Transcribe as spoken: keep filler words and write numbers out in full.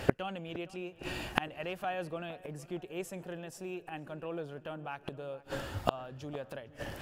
returned immediately, and array fire is going to execute asynchronously, and control is returned back to the uh, Julia thread.